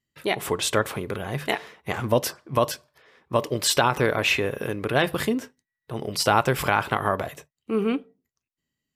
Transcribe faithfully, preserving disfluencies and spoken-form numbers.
Ja. Of voor de start van je bedrijf. Ja. Ja, wat, wat, wat ontstaat er als je een bedrijf begint? Dan ontstaat er vraag naar arbeid. Mm-hmm.